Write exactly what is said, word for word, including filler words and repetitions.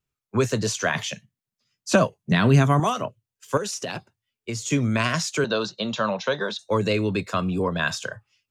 with a distraction. So now we have our model. First step is to master those internal triggers, or they will become your master.